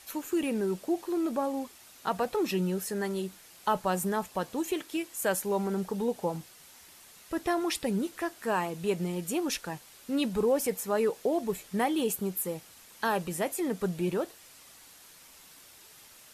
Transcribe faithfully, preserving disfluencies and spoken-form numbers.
фуфыренную куклу на балу, а потом женился на ней, опознав по туфельке со сломанным каблуком. Потому что никакая бедная девушка не бросит свою обувь на лестнице, а обязательно подберет